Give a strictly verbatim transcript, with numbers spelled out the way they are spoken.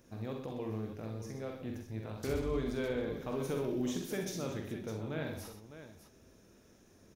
아니었던 걸로 일단 생각이 듭니다. 그래도 이제 가로세로 오십 센티미터나 됐기 때문에